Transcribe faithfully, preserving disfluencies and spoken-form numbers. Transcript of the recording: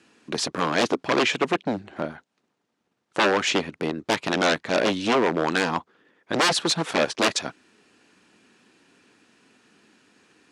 was surprised that Polly should have written her, for she had been back in America a year or more now, and this was her first letter.